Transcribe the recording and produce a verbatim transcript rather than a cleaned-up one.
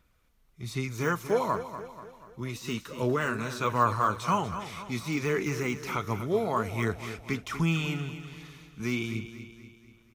You see, therefore, we seek awareness of our heart's home. You see, there is a tug of war here between the